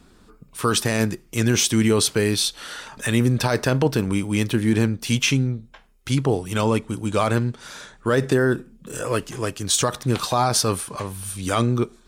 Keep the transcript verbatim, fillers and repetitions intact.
firsthand in their studio space. And even Ty Templeton, we, we interviewed him teaching people, you know, like we, we got him right there, like like instructing a class of, of young